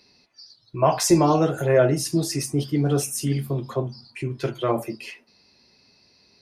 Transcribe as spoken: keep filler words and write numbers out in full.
Maximaler Realismus ist nicht immer das Ziel von Computergrafik.